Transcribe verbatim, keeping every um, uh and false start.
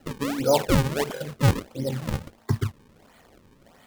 The office section is